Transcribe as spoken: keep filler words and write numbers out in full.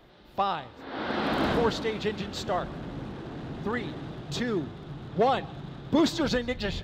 five, four-stage engine start, three, two, one, boosters in ignition.